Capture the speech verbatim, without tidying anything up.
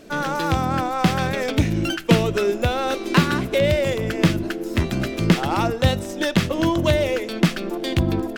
For the love I had, I let slip away.